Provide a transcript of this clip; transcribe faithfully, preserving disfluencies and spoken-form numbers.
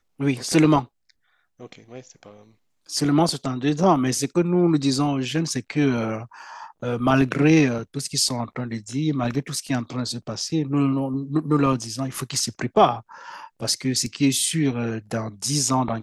Oui, seulement. Ok, ouais, c'est pas. Seulement soixante-deux ans. Mais ce que nous, nous disons aux jeunes, c'est que euh, euh, malgré euh, tout ce qu'ils sont en train de dire, malgré tout ce qui est en train de se passer, nous, nous, nous- nous leur disons il faut qu'ils se préparent. Parce que ce qui est sûr, euh, dans dix ans, dans